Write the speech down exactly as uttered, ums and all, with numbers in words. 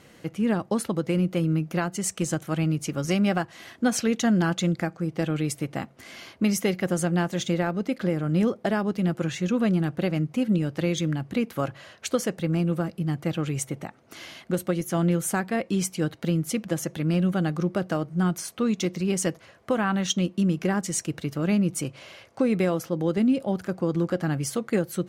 Третира ослободените имиграцијски затвореници во земјава на сличен начин како и терористите. Министерката за внатрешни работи Клер О'Нил работи на проширување на превентивниот режим на притвор, што се применува и на терористите. Господица О'Нил сака истиот принцип да се применува на групата од над сто и четириесет поранешни имиграцијски притвореници, кои беа ослободени откако одлуката на Високиот суд